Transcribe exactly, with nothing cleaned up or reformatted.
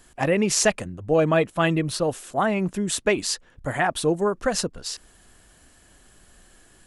At any second, the boy might find himself flying through space, perhaps over a precipice.